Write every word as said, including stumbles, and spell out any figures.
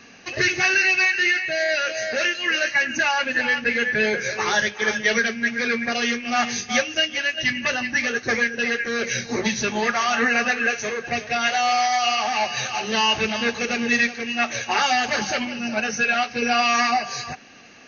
കുപ്പിക്കല്ലിന് വേണ്ടിയിട്ട് ഒരു മുള്ള കഞ്ചാവിന് വേണ്ടിയിട്ട് ആരെങ്കിലും എവിടെന്നെങ്കിലും പറയുന്ന എന്തെങ്കിലും കിംബദന്തികൾക്ക് വേണ്ടിയിട്ട് കുടിച്ചു മൂടാനുള്ളതല്ല ചെറുപ്പക്കാരാ. അല്ലാഹു നമുക്ക് തന്നിരിക്കുന്ന ആദർശം മനസ്സിലാക്കുക.